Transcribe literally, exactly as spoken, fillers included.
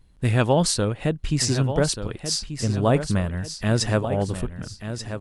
They have also headpieces and breastplates in like manner as have all the footmen.